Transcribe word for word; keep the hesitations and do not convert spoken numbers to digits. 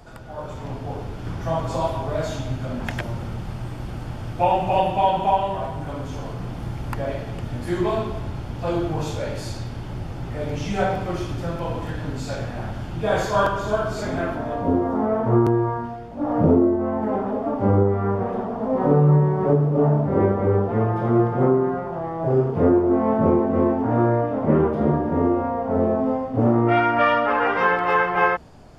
Trumpets off the rest, you can come in stronger. Boom, boom, boom, boom, I can come in stronger. Okay? And tuba, play with more space. Okay? Because you have to push the tempo, particularly in the second half. You guys start, start the second half.